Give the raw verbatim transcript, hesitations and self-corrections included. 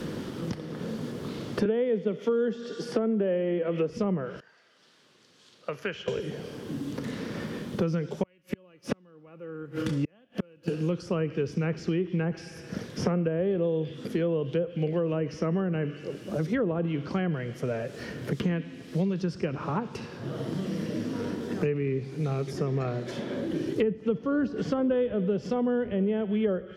Today is the first Sunday of the summer, officially. Doesn't quite feel like summer weather yet, but it looks like this next week, next Sunday, it'll feel a bit more like summer, and I I hear a lot of you clamoring for that. If it can't, won't it just get hot? Maybe not so much. It's the first Sunday of the summer, and yet we are